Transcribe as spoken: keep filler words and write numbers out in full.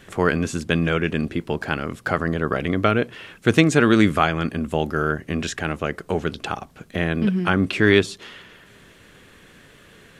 for, and this has been noted in people kind of covering it or writing about it, for things that are really violent and vulgar and just kind of like over the top. And mm-hmm. I'm curious,